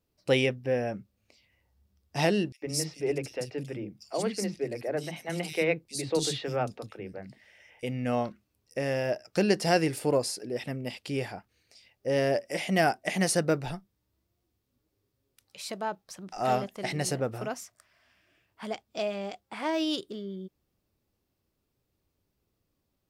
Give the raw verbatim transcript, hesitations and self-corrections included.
طيب هل بالنسبة لك تعتبري أو مش بالنسبة لك، أنا نحن بنحكي هيك بصوت الشباب تقريبا، إنه آه قلة هذه الفرص اللي إحنا بنحكيها آه إحنا إحنا سببها؟ الشباب سبب آه قلة إحنا سببها الفرص. هلا آه هاي ال...